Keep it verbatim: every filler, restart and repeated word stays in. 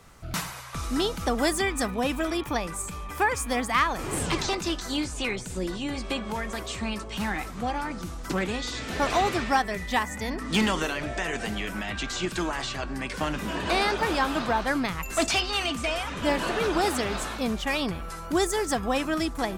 Meet the Wizards of Waverly Place. First, there's Alex. I can't take you seriously. You use big words like transparent. What are you, British? Her older brother, Justin. You know that I'm better than you at magic, so you have to lash out and make fun of me. And her younger brother, Max. We're taking an exam? They're three wizards in training. Wizards of Waverly Place.